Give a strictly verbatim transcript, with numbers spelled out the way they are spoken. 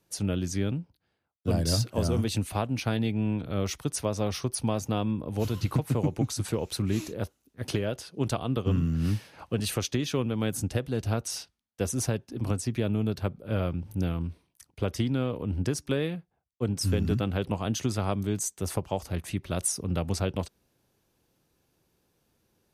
rationalisieren. Leider, und aus ja. irgendwelchen fadenscheinigen äh, Spritzwasserschutzmaßnahmen wurde die Kopfhörerbuchse für obsolet er- erklärt, unter anderem. Mhm. Und ich verstehe schon, wenn man jetzt ein Tablet hat, das ist halt im Prinzip ja nur eine, Tab- äh, eine Platine und ein Display. Und mhm. wenn du dann halt noch Anschlüsse haben willst, das verbraucht halt viel Platz und da muss halt noch